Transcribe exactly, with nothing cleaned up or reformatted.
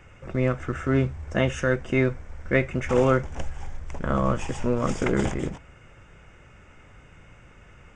me up for free. Thanks, Shark Q. Great controller. Now let's just move on to the review.